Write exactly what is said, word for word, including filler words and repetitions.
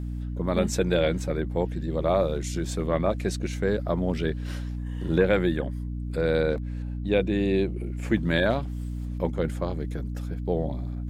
comme Alan Senderens à l'époque, il dit voilà, je, ce vin-là, qu'est-ce que je fais à manger? Les réveillons. Euh, il y a des fruits de mer, encore une fois avec un très bon